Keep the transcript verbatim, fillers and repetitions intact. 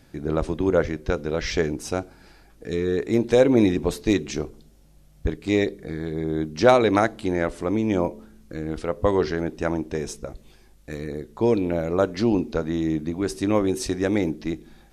della futura città della scienza eh, in termini di posteggio, perché eh, già le macchine al Flaminio eh, fra poco ce le mettiamo in testa, eh, con l'aggiunta di, di questi nuovi insediamenti